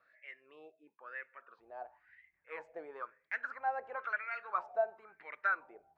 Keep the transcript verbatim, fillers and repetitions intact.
en mí y poder patrocinar este video. Antes que nada quiero aclarar algo bastante importante.